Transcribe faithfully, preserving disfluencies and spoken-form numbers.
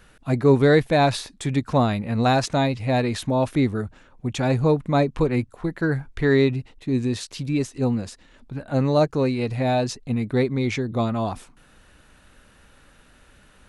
I go very fast to decline, and last night had a small fever, which I hoped might put a quicker period to this tedious illness, but unluckily it has in a great measure gone off.